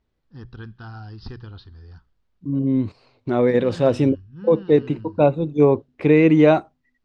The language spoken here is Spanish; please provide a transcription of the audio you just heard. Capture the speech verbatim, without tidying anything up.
eh, treinta y siete horas y media. Mm, a ver, o sea, haciendo Mm, hipotético mm. caso, yo creería.